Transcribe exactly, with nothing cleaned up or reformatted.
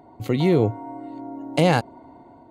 for you. And